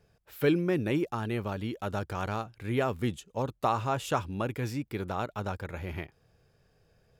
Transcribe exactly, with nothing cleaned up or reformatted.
Film میں نئی آنے والی اداکارہ رییا وج اور طحہٰ شاہ مرکزی کردار ادا کر رہے ہیں۔